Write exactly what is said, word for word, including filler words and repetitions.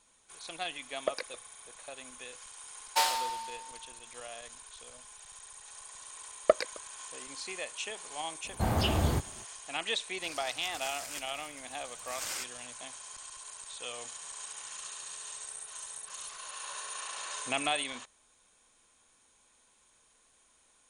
sometimes you gum up the, the cutting bit a little bit, which is a drag. So, so you can see that chip, long chip, and I'm just feeding by hand. I don't, you know, I don't even have a cross feed or anything. So, and I'm not even